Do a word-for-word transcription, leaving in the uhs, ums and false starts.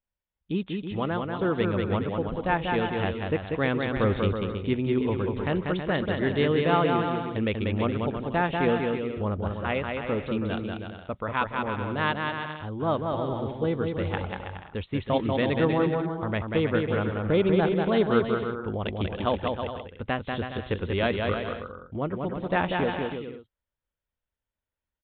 Each one-ounce serving of wonderful pistachios has six grams of protein, giving you over ten percent of your daily value and making wonderful pistachios one of the highest protein nuts. But perhaps more than that, I love all of the flavors they have. Their sea salt and vinegar ones are my favorite when I'm craving that flavor but want to keep it healthy. But that's just the tip of the iceberg. Wonderful pistachios.